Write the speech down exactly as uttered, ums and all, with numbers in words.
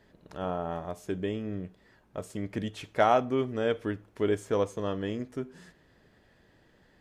a, a ser bem, assim, criticado, né, por, por esse relacionamento.